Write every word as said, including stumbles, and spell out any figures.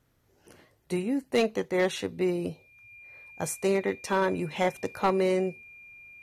Do you think that there should be a standard time you have to come in